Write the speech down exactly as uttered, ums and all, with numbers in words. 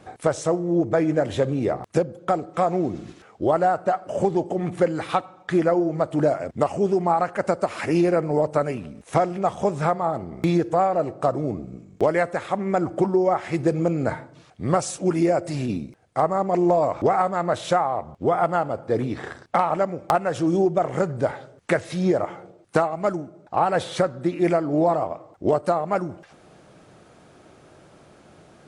فسووا بين الجميع طبق القانون ولا تأخذكم في الحق لومة لائم. نخوض معركة تحرير وطني فلنخذها معا في إطار القانون، وليتحمل كل واحد منا مسؤولياته أمام الله وأمام الشعب وأمام التاريخ. أعلم أن جيوب الردة كثيرة تعمل على الشد إلى الوراء وتعمل